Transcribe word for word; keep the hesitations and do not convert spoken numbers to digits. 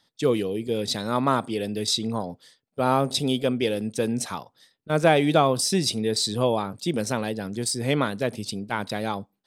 就有一个想要骂别人的心哦，不要轻易跟别人争吵。那在遇到事情的时候啊，基本上来讲就是黑马在提醒大家要